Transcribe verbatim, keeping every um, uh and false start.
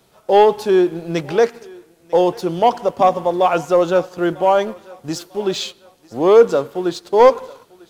or to neglect or to mock the path of Allah Azza wa Jalla through buying these foolish words and foolish talk,